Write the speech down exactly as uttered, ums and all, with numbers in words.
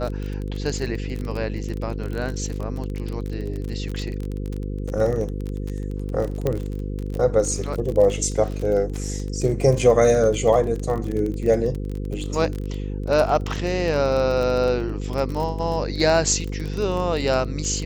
Tout ça, c'est les films réalisés par Nolan. C'est vraiment toujours des, des succès. Ah ouais. Ah, cool. Ah bah c'est Ouais. cool. Bah, j'espère que ce week-end j'aurai euh, j'aurai le temps d'y d'y aller. Je Ouais. dis. Euh, après, euh, vraiment, il y a, si tu veux, hein, il y a Mission